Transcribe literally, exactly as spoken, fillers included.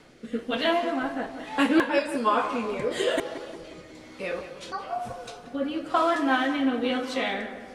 What did I even laugh at? I don't know, I was mocking you. Ew. What do you call a nun in a wheelchair?